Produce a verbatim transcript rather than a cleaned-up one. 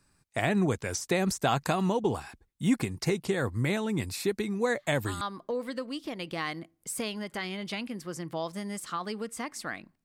And with the Stamps dot com mobile app, you can take care of mailing and shipping wherever you... Um, over the weekend again, saying that Diana Jenkins was involved in this Hollywood sex ring.